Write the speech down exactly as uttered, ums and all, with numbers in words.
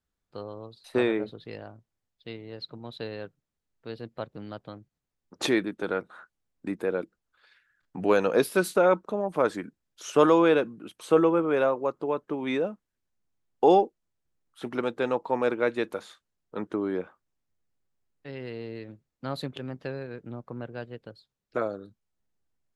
todos para la Sí, sociedad. Sí, es como ser, pues en parte un matón. sí, literal, literal. Bueno, este está como fácil. Solo ver, solo beber agua toda tu vida o simplemente no comer galletas en tu vida. Eh, no, simplemente bebe- no comer galletas. Claro.